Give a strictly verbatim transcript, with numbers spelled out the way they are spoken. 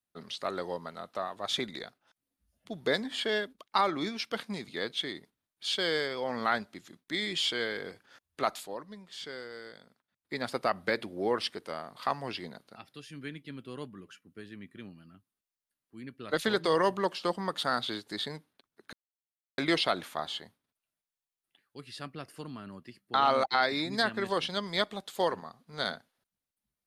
στα λεγόμενα, τα βασίλεια, που μπαίνει σε άλλου είδους παιχνίδια, έτσι. Σε online πι βι πι, σε platforming, σε... είναι αυτά τα bed wars και τα χαμός γίνεται. Αυτό συμβαίνει και με το Roblox που παίζει μικρή μου μένα. Που είναι platforming. Φίλε, το Roblox το έχουμε ξανασυζητήσει, είναι τελείως άλλη φάση. Όχι, σαν πλατφόρμα εννοώ ότι έχει πολλά... Αλλά είναι ακριβώς, είναι μια πλατφόρμα, ναι.